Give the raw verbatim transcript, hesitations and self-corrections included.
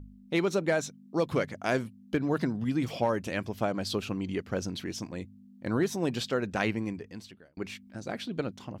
Hey, what's up, guys? Real quick, I've been working really hard to amplify my social media presence recently, and recently just started diving into Instagram, which has actually been a ton of